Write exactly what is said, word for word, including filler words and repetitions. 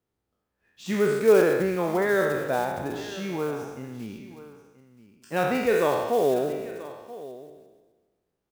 She was good at being aware of the fact that she was in need. And I think as a whole,